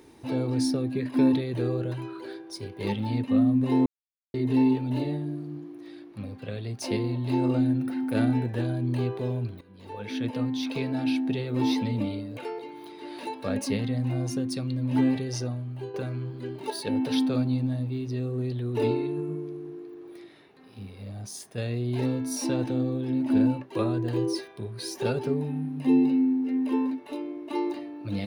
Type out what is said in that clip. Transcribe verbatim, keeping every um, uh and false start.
В высоких коридорах теперь не побыть тебе и мне. Мы пролетели лэнг, когда не помню ни большей точки наш привычный мир. Потеряно за темным горизонтом все то, что ненавидел и любил. И остается только падать в пустоту.